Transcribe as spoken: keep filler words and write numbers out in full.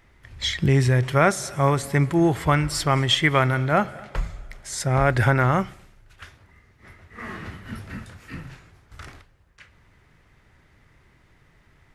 Ich lese etwas aus dem Buch von Swami Shivananda, Sadhana.